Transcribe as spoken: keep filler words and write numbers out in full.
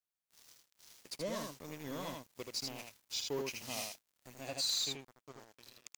It's warm, don't get me wrong, but it's not scorching hot. And that's super cool.